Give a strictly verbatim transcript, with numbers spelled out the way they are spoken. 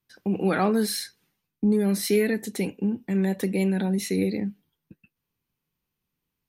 om oer alles nuansearre te tinken en net te generalisearjen.